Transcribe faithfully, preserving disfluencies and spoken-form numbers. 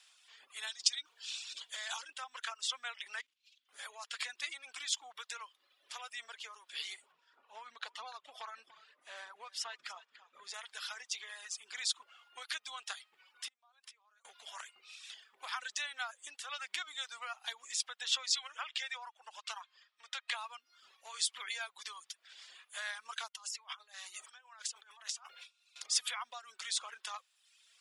inaanay jirin arrinta markaan isla meel dhignay waa ta keentay in Ingiriisku uu bedelo taladii markii hore uu bixiyay oo imika talada ku qoran website-ka wasaaradda khaarijiga ee Ingiriisku way ka duwan tahay tii maalintii hore uu ku qoray waxaan rajaynaynaa in talada gabigeeduba ay isbedesho si halkeedii hore ku noqotona muddo gaaban oo isbuuciyaa gudahood marka taasi waxaan leeyahay meel wanaagsan bay maraysaa si fiican baan Ingiriisku arrinta